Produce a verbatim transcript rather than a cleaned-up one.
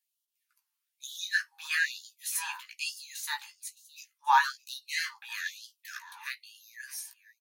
The F B I received an eight-year sentence, while the N B I got ten years.